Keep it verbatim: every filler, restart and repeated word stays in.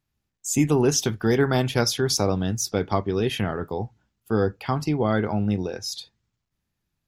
See the List of Greater Manchester settlements by population article for a county-wide only list.